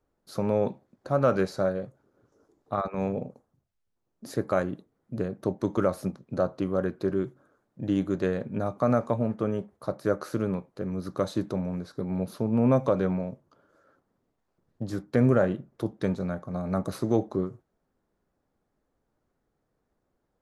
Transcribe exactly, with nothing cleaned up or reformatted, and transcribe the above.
その、ただでさえ、あの、世界でトップクラスだって言われてるリーグで、なかなか本当に活躍するのって難しいと思うんですけども、その中でもじゅってんぐらい取ってんじゃないかな。なんかすごく